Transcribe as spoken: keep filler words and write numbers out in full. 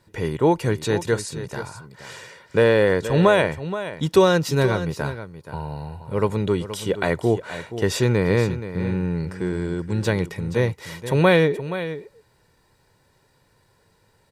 페이로 결제해드렸습니다. 네, 네, 정말, 정말 이 또한 지나갑니다. 지나갑니다. 어, 어, 여러분도 익히 알고, 알고 계시는, 계시는 음, 그 문장일 텐데, 문장일 텐데 정말 정말